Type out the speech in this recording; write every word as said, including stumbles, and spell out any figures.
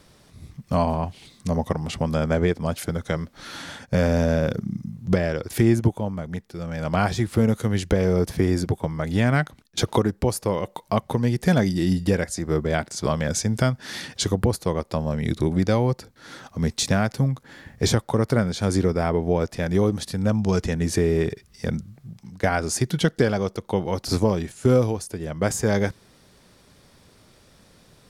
a, nem akarom most mondani a nevét, a nagyfőnököm e, bejelölt Facebookon, meg mit tudom én, a másik főnököm is bejelölt Facebookon, meg ilyenek, és akkor itt posztol, ak- akkor még itt tényleg így, így gyerekcipőbe járt ez valamilyen szinten, és akkor posztolgattam valami YouTube videót, amit csináltunk, és akkor ott rendesen az irodában volt ilyen, jó, most nem volt ilyen izé, ilyen gáz a szitu, csak tényleg ott, akkor, ott az valahogy fölhozta egy ilyen beszélget,